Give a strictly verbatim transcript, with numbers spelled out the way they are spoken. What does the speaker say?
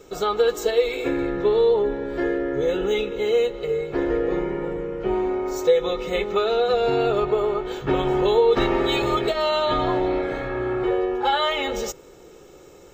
On the table, willing and able, stable, capable of holding you down. I am just